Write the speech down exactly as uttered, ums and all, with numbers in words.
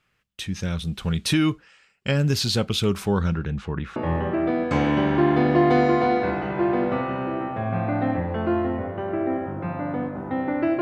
two thousand twenty-two, and this is episode four hundred forty-four.